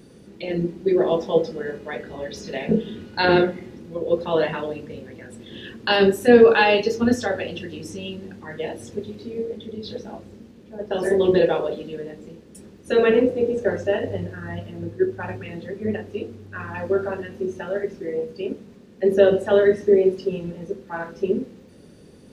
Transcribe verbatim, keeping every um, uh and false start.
and we were all told to wear bright colors today. Um, we'll, we'll call it a Halloween theme, I guess. Um, so I just want to start by introducing our guest. Would you two introduce yourselves? Tell us a little bit about what you do at Etsy. So my name is Nikki Skarstead, and I am a group product manager here at Etsy. Uh, I work on Etsy's seller experience team. And so the seller experience team is a product team.